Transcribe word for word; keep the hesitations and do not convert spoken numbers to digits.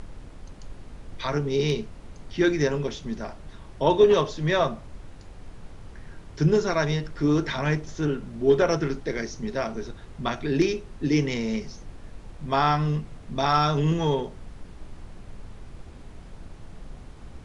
발음이 기억이 되는 것입니다. 어근이 없으면 듣는 사람이 그 단어의 뜻을 못 알아들을 때가 있습니다. 그래서 마글리리네스, 망, 마응우,